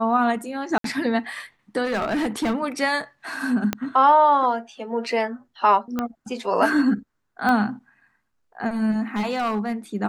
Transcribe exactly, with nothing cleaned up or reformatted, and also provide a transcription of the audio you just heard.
我忘了金庸小说里面都有田木真。哦，铁木真，好，记住了。嗯嗯，还有问题的